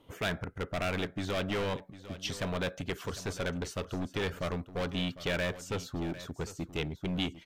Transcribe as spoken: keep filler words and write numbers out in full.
offline per preparare l'episodio ci siamo detti che forse sarebbe stato utile fare un po' di chiarezza su, su questi temi, quindi